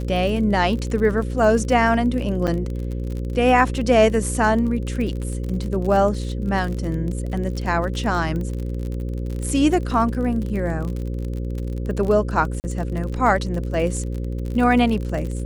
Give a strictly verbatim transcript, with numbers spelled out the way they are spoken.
Day and night the river flows down into England. Day after day the sun retreats into the Welsh mountains and the tower chimes. See the conquering hero. But the Wilcoxes have no part in the place, nor in any place.